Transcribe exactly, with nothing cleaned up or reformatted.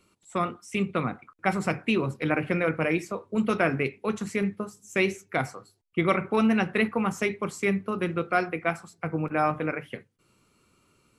son sintomáticos. Casos activos en la región de Valparaíso, un total de ochocientos seis casos, que corresponden al tres coma seis por ciento del total de casos acumulados de la región.